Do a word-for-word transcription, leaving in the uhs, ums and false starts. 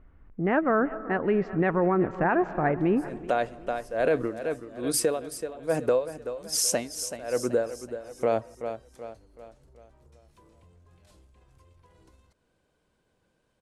Never, at least never one that satisfied me. Tá, tá, cérebro, cérebro, Lúcia, ela, Lúcia, ela, overdose, sem, sem, cérebro dela, pra, pra, pra, pra.